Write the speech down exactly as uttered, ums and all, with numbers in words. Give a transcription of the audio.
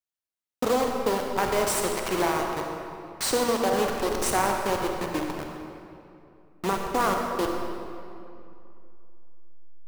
pronto ad essere filato solo da me forzato a repubblica. Ma quanto